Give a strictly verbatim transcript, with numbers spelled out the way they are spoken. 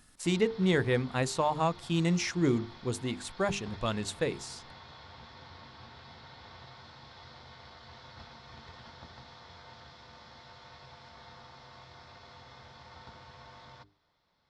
Seated near him, I saw how keen and shrewd was the expression upon his face.